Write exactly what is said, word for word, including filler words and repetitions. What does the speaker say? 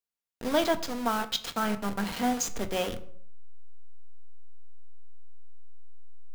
Little too much time on my hands today.